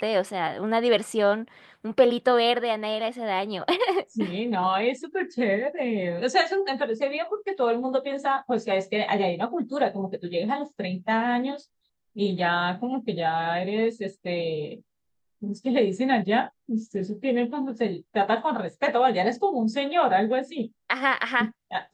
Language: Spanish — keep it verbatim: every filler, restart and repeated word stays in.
deporte, o sea, una diversión, un pelito verde, a nadie le hace daño. Sí, no, es súper chévere. O sea, eso me parece bien porque todo el mundo piensa, pues que es que allá hay una cultura, como que tú llegas a los treinta años y ya como que ya eres, este, ¿cómo es que le dicen allá? Usted eso tiene cuando se trata con respeto, vaya, eres como un señor, algo así. Ajá, ajá.